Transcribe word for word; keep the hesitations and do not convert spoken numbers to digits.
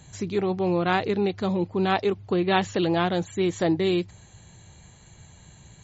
sigiro bongora irne ka hunkuna ir koiga selngaran se sande